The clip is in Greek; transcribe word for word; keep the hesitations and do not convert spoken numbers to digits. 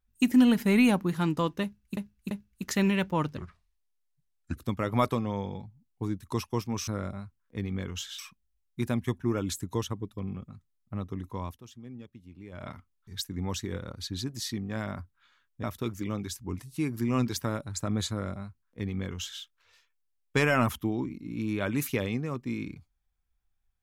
ή την ελευθερία που είχαν τότε οι ξένοι ρεπόρτερ. Εκ των πραγμάτων ο, ο δυτικός κόσμος ε, ενημέρωσης ήταν πιο πλουραλιστικός από τον ανατολικό. Αυτό σημαίνει μια ποικιλία στη δημόσια συζήτηση, μια, αυτό εκδηλώνεται στην πολιτική, εκδηλώνεται στα, στα μέσα ενημέρωσης. Πέραν αυτού, η αλήθεια είναι ότι